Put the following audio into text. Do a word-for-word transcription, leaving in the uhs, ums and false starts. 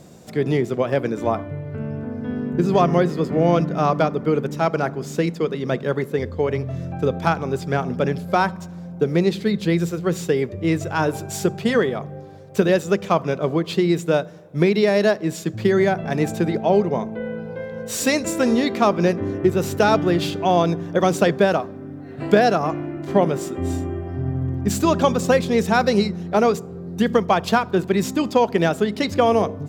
It's good news of what heaven is like. This is why Moses was warned uh, about the build of the tabernacle. See to it that you make everything according to the pattern on this mountain. But in fact, the ministry Jesus has received is as superior to theirs as the covenant, of which he is the mediator, is superior, and is to the old one. Since the new covenant is established on, everyone say better, better promises. It's still a conversation he's having. He, I know it's different by chapters, but he's still talking now, so he keeps going on.